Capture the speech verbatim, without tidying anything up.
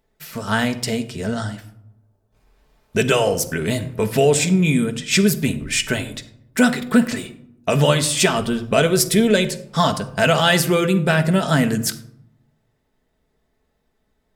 if I take your life." The dolls blew in. Before she knew it, she was being restrained. "Drug it quickly!" A voice shouted, but it was too late. Hart had her eyes rolling back and her eyelids